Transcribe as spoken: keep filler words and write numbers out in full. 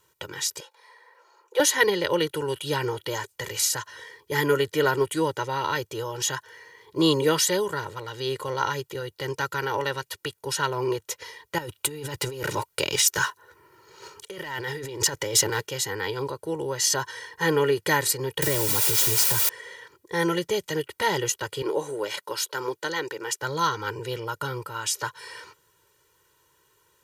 välittömästi. Jos hänelle oli tullut jano teatterissa ja hän oli tilannut juotavaa aitioonsa, niin jo seuraavalla viikolla aitioiden takana olevat pikkusalongit täyttyivät virvokkeista. Eräänä hyvin sateisena kesänä, jonka kuluessa hän oli kärsinyt reumatismista, hän oli teettänyt päällystakin ohuehkosta, mutta lämpimästä laaman villakankaasta,